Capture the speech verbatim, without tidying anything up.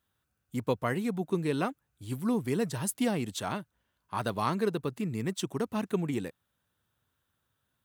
இப்ப பழைய புக்குங்க எல்லாம் இவ்ளோ விலை ஜாஸ்தியா ஆயிருச்சா? அத வாங்கறத பத்தி நினைச்சு கூட பார்க்க முடியல.